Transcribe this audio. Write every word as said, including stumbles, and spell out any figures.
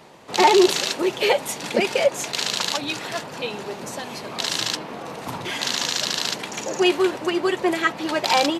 And we're good, we're good. Are you happy with the centre light? We, we, we would have been happy with any